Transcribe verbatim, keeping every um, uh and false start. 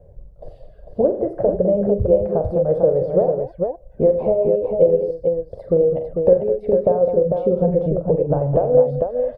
With this company, you get customer service rep. Your pay is between thirty-two thousand two hundred forty-nine dollars